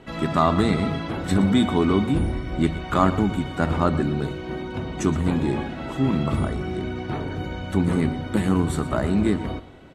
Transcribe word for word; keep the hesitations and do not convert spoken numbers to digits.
किताबें जब भी खोलोगी ये कांटों की तरह दिल में चुभेंगे, खून बहाएंगे, तुम्हें पैरों सताएंगे।